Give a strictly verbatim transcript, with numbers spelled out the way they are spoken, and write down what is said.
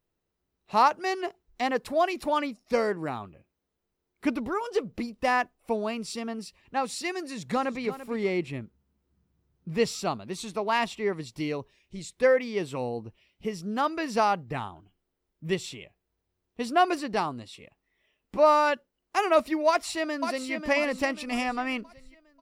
Hotman, and a twenty twenty third rounder. Could the Bruins have beat that for Wayne Simmons? Now, Simmons is going to be a free be- agent this summer. This is the last year of his deal. He's thirty years old. His numbers are down this year. His numbers are down this year. But I don't know, if you watch Simmons watch and you're Simmons, paying attention Simmons, to him, I mean,